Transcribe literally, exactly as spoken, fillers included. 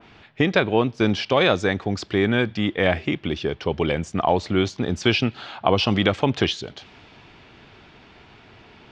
Hintergrund sind Steuersenkungspläne, die erhebliche Turbulenzen auslösten, inzwischen aber schon wieder vom Tisch sind.